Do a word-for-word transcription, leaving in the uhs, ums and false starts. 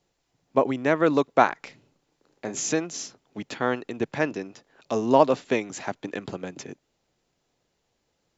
But we never look back, and since we turned independent, a lot of things have been implemented.